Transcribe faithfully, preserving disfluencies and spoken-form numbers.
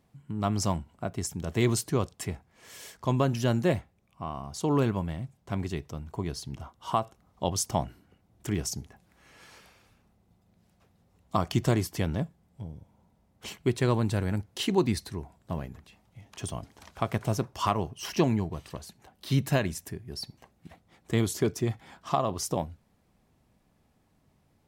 남성 아티스트입니다. 데이브 스튜어트. 건반 주자인데 아, 솔로 앨범에 담겨져 있던 곡이었습니다. Heart of Stone 들으셨습니다. 아, 기타리스트였나요? 어. 왜 제가 본 자료에는 키보디스트로 나와 있는지. 예, 죄송합니다. 바켓탓에 바로 수정 요구가 들어왔습니다. 기타리스트였습니다. 네. 데이브 스튜어트의 Heart of Stone